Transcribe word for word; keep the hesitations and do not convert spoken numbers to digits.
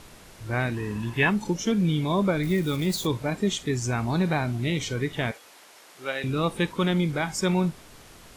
بله میگم خوب شد نیما برای ادامه صحبتش به زمان برنامه اشاره کرد و الا فکر کنم این بحثمون